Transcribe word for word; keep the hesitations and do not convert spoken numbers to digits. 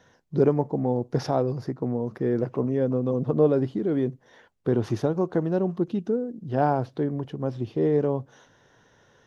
duermo como pesado, así como que la comida no, no, no, no la digiero bien. Pero si salgo a caminar un poquito, ya estoy mucho más ligero,